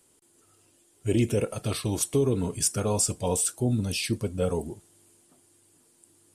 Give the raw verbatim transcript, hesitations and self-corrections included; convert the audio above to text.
Риттер отошел в сторону и старался ползком нащупать дорогу.